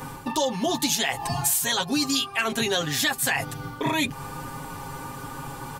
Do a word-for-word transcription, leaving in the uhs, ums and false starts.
Multijet, se la guidi entri nel jet set. Ric